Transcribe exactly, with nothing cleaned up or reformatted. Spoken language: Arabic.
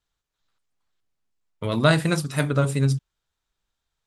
والله في ناس بتحب ده وفي ناس